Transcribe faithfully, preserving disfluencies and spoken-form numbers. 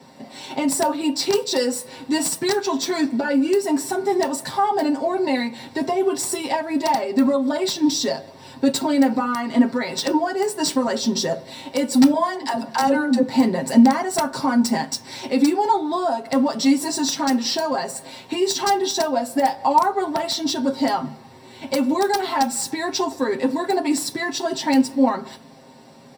And so he teaches this spiritual truth by using something that was common and ordinary that they would see every day, the relationship between a vine and a branch. And what is this relationship? It's one of utter dependence, and that is our content. If you want to look at what Jesus is trying to show us, he's trying to show us that our relationship with him, if we're going to have spiritual fruit, if we're going to be spiritually transformed,